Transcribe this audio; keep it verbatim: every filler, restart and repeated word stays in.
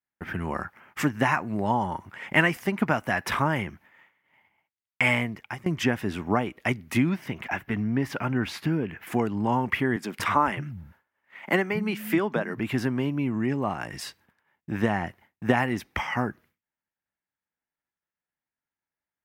entrepreneur for that long. And I think about that time, and I think Jeff is right. I do think I've been misunderstood for long periods of time. And it made me feel better because it made me realize that that is part